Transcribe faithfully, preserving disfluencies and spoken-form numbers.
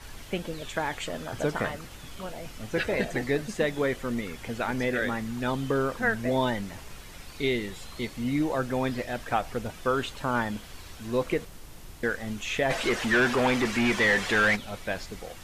thinking attraction at That's the okay. time. When I... That's okay. It's a good segue for me because I made it my number Perfect. one is if you are going to Epcot for the first time, look at and check if you're going to be there during a festival.